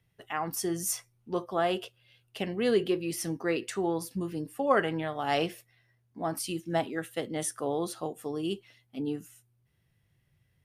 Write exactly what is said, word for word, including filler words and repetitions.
the ounces look like can really give you some great tools moving forward in your life once you've met your fitness goals, hopefully, and you've